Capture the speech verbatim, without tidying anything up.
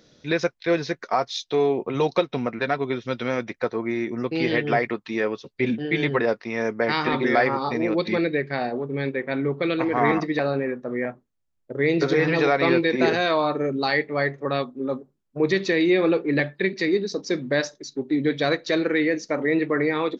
ले सकते हो। जैसे आज तो लोकल तुम मत लेना, क्योंकि उसमें तुम्हें दिक्कत होगी। उन लोग की हम्म हेडलाइट होती है वो सब पील, पीली पड़ हम्म। जाती है, हाँ बैटरी हाँ की भैया, लाइफ हाँ हाँ, उतनी नहीं वो वो तो होती। मैंने देखा है, वो तो मैंने देखा है, लोकल वाले में रेंज हाँ, भी ज्यादा नहीं देता भैया। रेंज जो है रेंज भी ना वो ज्यादा नहीं कम रहती देता है। है, और लाइट वाइट थोड़ा मतलब मुझे चाहिए, मतलब इलेक्ट्रिक चाहिए जो सबसे बेस्ट स्कूटी, जो ज्यादा चल रही है, जिसका रेंज बढ़िया हो, जो